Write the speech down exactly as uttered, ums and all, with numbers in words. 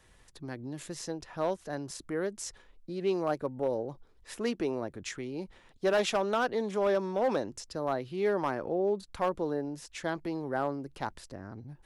magnificent health and spirits, eating like a bull, sleeping like a tree, yet I shall not enjoy a moment till I hear my old tarpaulins tramping round the capstan.